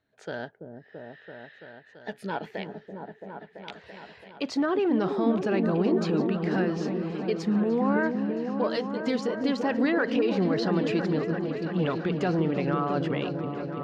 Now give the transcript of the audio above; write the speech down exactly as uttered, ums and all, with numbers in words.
That's not a thing. It's not even the homes that I go into because it's more, well, it, there's there's that rare occasion where someone treats me, you know, doesn't even acknowledge me.